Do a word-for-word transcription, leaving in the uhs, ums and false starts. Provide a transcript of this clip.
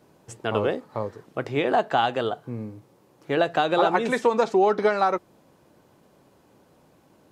ನಡುವೆ, ಬಟ್ ಹೇಳಕ್ ಆಗಲ್ಲ ಹೇಳಕ್ ಆಗಲ್ಲ ಅಟ್ಲೀಸ್ಟ್ ಒಂದಷ್ಟು ಓಟ್ಗಳನ್ನ